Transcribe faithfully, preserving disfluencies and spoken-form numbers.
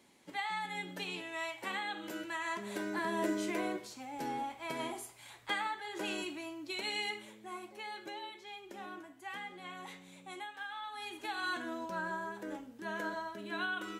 Better be right at my untrimmed chest. I believe in you like a virgin, you're Madonna, and I'm always gonna wanna blow your mind.